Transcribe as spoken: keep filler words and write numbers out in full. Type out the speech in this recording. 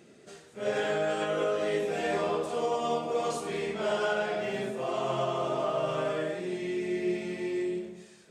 Verily, Theotokos, we magnify.